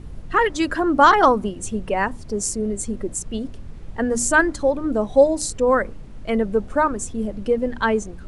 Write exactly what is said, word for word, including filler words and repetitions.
"How did you come by all these?" he gasped as soon as he could speak, and the son told him the whole story, and of the promise he had given Eisenkopf.